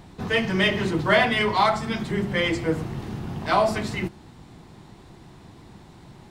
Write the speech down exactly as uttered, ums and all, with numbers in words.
Thank the makers of brand new Oxidant toothpaste with L sixty.